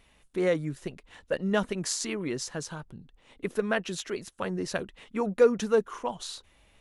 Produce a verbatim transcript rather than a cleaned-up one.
Fear you think that nothing serious has happened. If the magistrates find this out, you'll go to the cross.